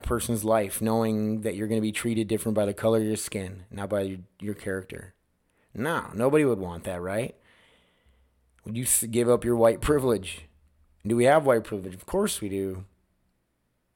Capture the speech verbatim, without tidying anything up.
person's life, knowing that you're going to be treated different by the color of your skin, not by your, your character. No, nobody would want that, right? Would you give up your white privilege? Do we have white privilege? Of course we do.